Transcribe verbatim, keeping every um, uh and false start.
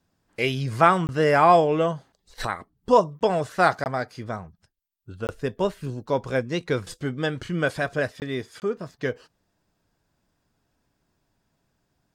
Et ils vendent dehors, là. Ça n'a pas de bon sens comment ils vendent. Je sais pas si vous comprenez que je peux même plus me faire placer les feux parce que